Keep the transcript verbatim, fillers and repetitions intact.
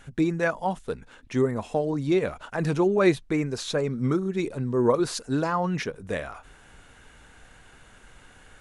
been there often during a whole year, and had always been the same moody and morose lounger there.